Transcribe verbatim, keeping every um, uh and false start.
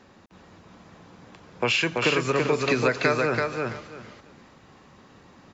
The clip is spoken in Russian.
Ошибка разработки заказа.